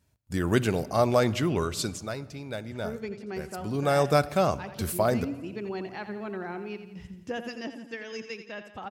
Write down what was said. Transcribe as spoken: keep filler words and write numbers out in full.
The original online jeweler since nineteen ninety-nine. Proving to myself that's Blue Nile dot com to find them. Even when everyone around me doesn't necessarily think that's possible.